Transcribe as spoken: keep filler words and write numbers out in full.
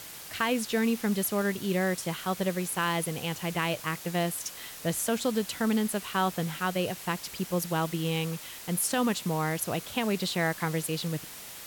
Kai's journey from disordered eater to health at every size and anti-diet activist, the social determinants of health and how they affect people's well-being, and so much more. So I can't wait to share our conversation with you.